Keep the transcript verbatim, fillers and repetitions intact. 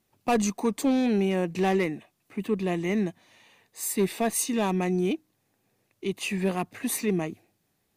pas du coton, mais euh, de la laine. Plutôt de la laine. C'est facile à manier et tu verras plus les mailles.